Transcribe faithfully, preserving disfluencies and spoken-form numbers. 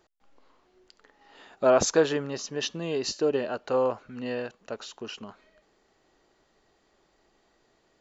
Расскажи мне смешные истории, а то мне так скучно.